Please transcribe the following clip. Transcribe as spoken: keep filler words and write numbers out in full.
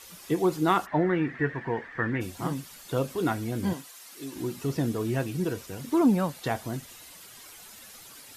It was not only difficult for me. 음. 어? 저뿐 아니었네. 음. 조쌤도 이해하기 힘들었어요? 그럼요. Jacqueline.